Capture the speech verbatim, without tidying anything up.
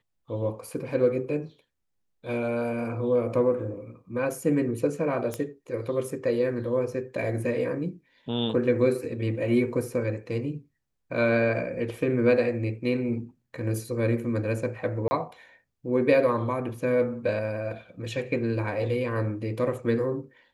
هو قصته حلوة جدا. آه هو يعتبر مقسم المسلسل على ست، يعتبر ست أيام، اللي هو ست أجزاء يعني. امم. كل جزء بيبقى ليه قصة غير التاني. آه الفيلم بدأ إن اتنين كانوا لسه صغيرين في المدرسة بيحبوا بعض، وبعدوا عن بعض بسبب آه مشاكل عائلية عند طرف منهم.